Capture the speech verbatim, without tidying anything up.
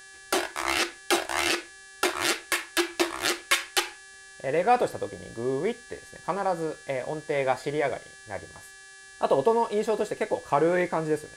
レガートした時にグイってですね、必ず音程が尻上がりになります。あと音の印象として結構軽い感じですよね。